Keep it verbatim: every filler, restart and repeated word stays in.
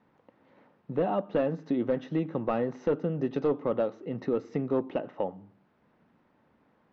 There are plans to eventually combine certain digital products into a single platform.